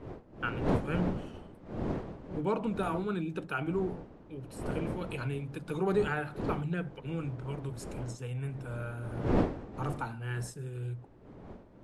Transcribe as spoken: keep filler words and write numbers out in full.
يعني انت فاهم. وبرضه انت عموما اللي انت بتعمله وبتستغل في وقت- يعني انت التجربه دي هتطلع منها عموما برضه بسكيلز زي ان انت اتعرفت على ناس،